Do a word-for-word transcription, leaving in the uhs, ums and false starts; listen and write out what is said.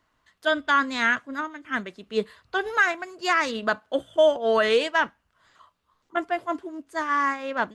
จนตอนเนี้ยคุณอ้อมมันผ่านไปกี่ปีต้นไม้มันใหญ่แบบโอ้โหยแบบมันเป็นความภูมิใจแบบ